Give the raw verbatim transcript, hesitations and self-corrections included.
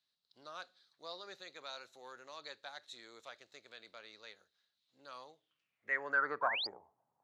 Not, well, let me think about it, Ford, and I'll get back to you if I can think of anybody later. No, they will never get back to you.